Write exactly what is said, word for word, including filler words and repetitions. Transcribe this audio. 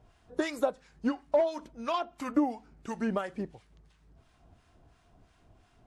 things that you ought not to do to be my people.